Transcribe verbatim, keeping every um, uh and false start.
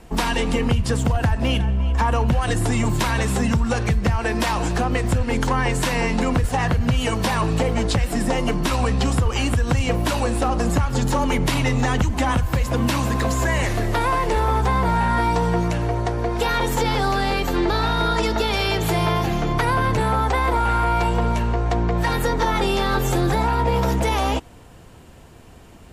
And give me just what I need. I don't wanna see you finally, see you looking down and out, coming to me crying, saying you miss having me around. Gave you chances and you blew it. You so easily influenced. All the times you told me beat it, now you gotta face the music. I'm saying I know that I gotta stay away from all your games. Yeah, I know that I found somebody else to love me one day.